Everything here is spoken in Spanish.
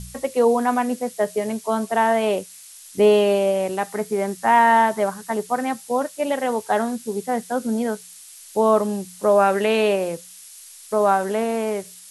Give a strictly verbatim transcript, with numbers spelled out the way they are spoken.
Fíjate que hubo una manifestación en contra de, de la presidenta de Baja California porque le revocaron su visa de Estados Unidos por probable, probable